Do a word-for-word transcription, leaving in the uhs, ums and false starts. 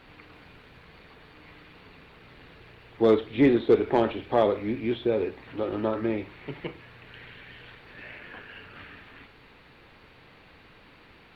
Well, Jesus said to Pontius Pilate, you, you said it, not, not me.